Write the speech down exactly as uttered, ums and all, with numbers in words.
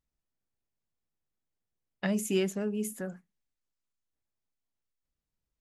Ay, sí, eso he visto.